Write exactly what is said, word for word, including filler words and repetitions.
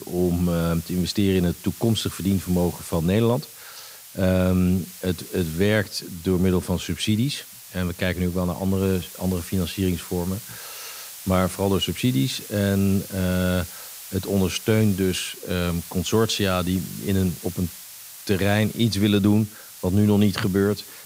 om uh, te investeren in het toekomstig verdienvermogen van Nederland. Um, het, het werkt door middel van subsidies. En we kijken nu ook wel naar andere, andere financieringsvormen. Maar vooral door subsidies. En uh, het ondersteunt dus um, consortia die in een, op een terrein iets willen doen wat nu nog niet gebeurt.